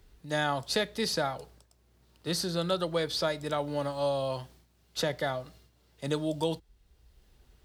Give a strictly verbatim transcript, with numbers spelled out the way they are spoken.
Now, check this out. This is another website that I want to uh, check out, and it will go